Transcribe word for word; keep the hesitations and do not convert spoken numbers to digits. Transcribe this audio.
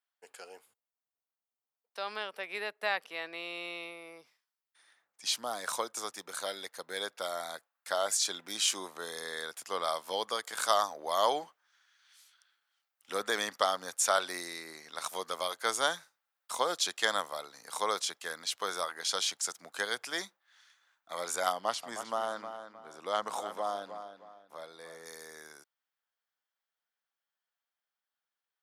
יקרים. תומר, תגיד אתה, כי אני... תשמע, היכולת הזאת היא בכלל לקבל את הכעס של מישהו ולתת לו לעבור דרכך, וואו. לא יודע אם פעם יצא לי לחוות דבר כזה. יכול להיות שכן, אבל. יכול להיות שכן. יש פה איזו הרגשה שקצת מוכרת לי, אבל זה היה ממש מזמן, וזה לא היה מכוון, אבל...